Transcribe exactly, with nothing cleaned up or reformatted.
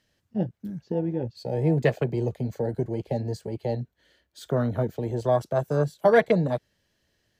Yeah, so there we go. So he'll definitely be looking for a good weekend this weekend, scoring hopefully his last Bathurst. I reckon